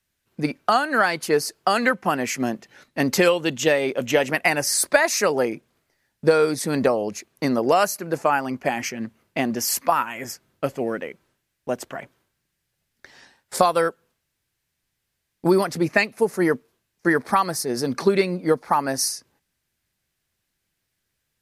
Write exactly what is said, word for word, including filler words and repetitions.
the unrighteous under punishment until the day of judgment, and especially those who indulge in the lust of defiling passion and despise authority. Let's pray. Father, we want to be thankful for your for your promises, including your promise